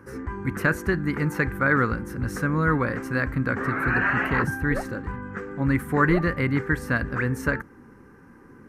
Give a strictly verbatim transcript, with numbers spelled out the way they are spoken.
We tested the insect virulence in a similar way to that conducted for the P K S three study. Only forty to eighty percent of insect